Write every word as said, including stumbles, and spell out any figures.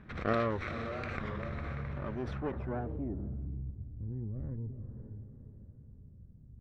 Oh. Uh, this switch right here.